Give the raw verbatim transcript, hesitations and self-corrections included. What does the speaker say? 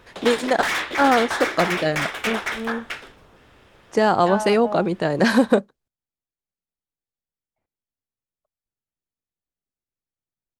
みんな、ああ、そっか、みたいな。うんうん。じゃあ合わせようか、ああ、みたいな。